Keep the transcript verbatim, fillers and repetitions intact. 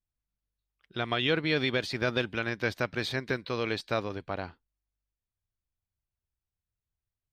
La mayor biodiversidad del planeta está presente en todo el estado de Pará.